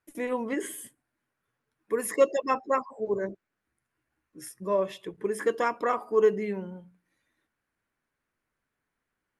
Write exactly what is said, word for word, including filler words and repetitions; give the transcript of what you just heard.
filmes. Por isso que eu estou à procura. Gosto. Por isso que eu estou à procura de um.